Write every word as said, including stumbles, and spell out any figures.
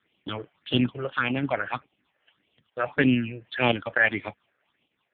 เรากินคนละทายนั่นก่อนนะครับแล้วเป็นชาหรือกาแฟดีครับ